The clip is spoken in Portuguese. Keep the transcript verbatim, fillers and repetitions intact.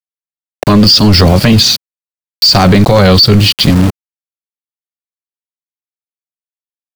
quando são jovens, sabem qual é o seu destino.